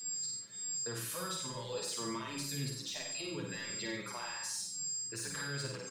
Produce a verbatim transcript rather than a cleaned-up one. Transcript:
Their first role is to remind students to check in with them during class. This occurs at the